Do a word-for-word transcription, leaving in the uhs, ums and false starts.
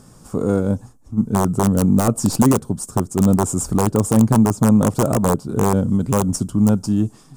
äh, sagen wir, Nazi-Schlägertrupps trifft, sondern dass es vielleicht auch sein kann, dass man auf der Arbeit äh, mit Leuten zu tun hat, die